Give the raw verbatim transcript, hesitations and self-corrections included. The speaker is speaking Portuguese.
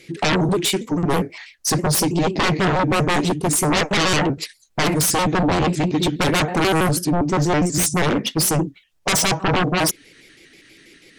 algo do tipo, né? Você conseguir ter aquela liberdade de ter seu horário, aí você também evita de pegar trânsito, muitas vezes, né? Tipo assim, passar por algumas